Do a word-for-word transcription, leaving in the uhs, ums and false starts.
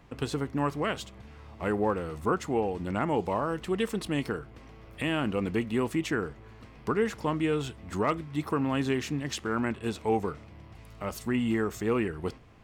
the Pacific Northwest. I award a virtual Nanamo bar to a difference maker. And on the big deal feature, British Columbia's drug decriminalization experiment is over. A three-year failure with